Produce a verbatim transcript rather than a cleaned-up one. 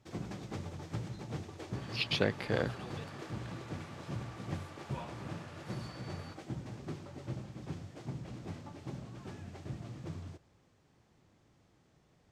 Check here.